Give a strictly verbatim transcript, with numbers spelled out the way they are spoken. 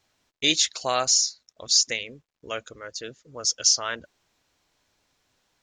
Each class of steam locomotive was assigned a type.